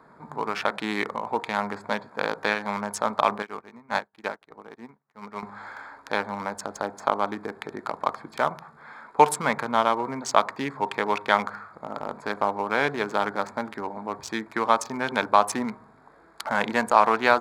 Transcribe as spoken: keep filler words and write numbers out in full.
որոշակի հոգեհանգստներ տեղի ունեցան տարբեր օրերին, նաև կիրակի օրերին Գյումրում տեղի ունեցած այդ ցավալի դեպքերի կապակցությամբ փորձում ենք հնարավորինս ակտիվ հոգևոր կյանք ձևավորել եւ զարգացնել գյուղում, որպեսզի գյուղացիներն էլ բացի իրենց առօրյա